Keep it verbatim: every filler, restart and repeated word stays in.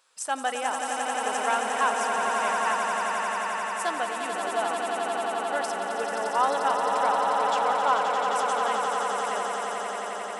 Somebody else was around the house when the affair happened. Somebody you know well. A person who would know all about the drug which your father and Missus Lang